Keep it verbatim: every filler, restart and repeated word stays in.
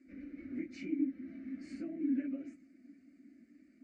reaching some levels